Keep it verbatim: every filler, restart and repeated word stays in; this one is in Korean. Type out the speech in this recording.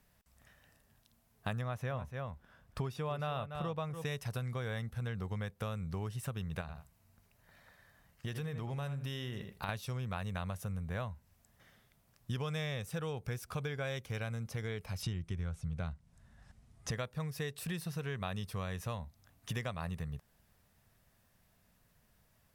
안녕하세요. 안녕하세요. 도시화나 프로방스의 자전거 여행편을 녹음했던 노희섭입니다. 예전에 녹음한 뒤 아쉬움이 많이 남았었는데요. 이번에 새로 베스커빌가의 개라는 책을 다시 읽게 되었습니다. 제가 평소에 추리소설을 많이 좋아해서 기대가 많이 됩니다.